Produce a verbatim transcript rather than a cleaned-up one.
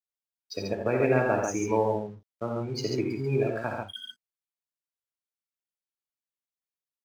ฉันนัดไว้เวลาบ่ายสี่โมงตอนนี้ฉันอยู่ที่นี่แล้วค่ะ